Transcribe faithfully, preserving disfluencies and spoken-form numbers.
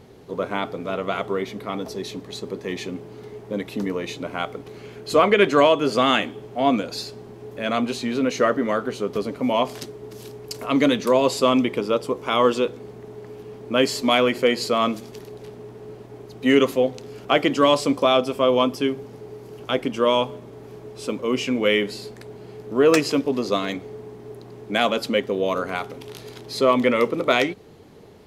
to happen, that evaporation, condensation, precipitation, then accumulation to happen. So I'm going to draw a design on this, and I'm just using a Sharpie marker so it doesn't come off. I'm going to draw a sun because that's what powers it. Nice smiley face sun. It's beautiful. I could draw some clouds if I want to. I could draw some ocean waves. Really simple design. Now let's make the water happen. So I'm going to open the baggie.